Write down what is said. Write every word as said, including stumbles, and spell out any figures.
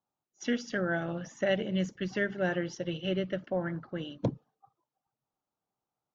Cicero said in his preserved letters that he hated the foreign queen.